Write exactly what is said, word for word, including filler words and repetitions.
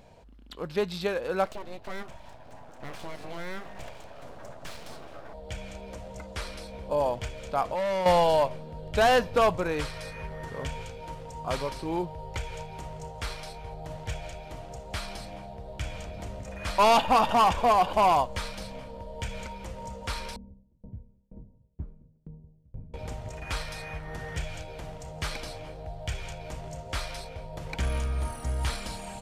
odwiedzić lakiernika. O, ta, o, to jest dobry. To, albo tu. O, ho, ho, ho, ho.